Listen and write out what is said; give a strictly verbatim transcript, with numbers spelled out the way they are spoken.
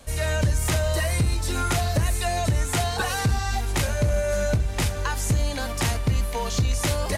Girl is so dangerous. That girl is a bad girl. I've seen her type before. She's so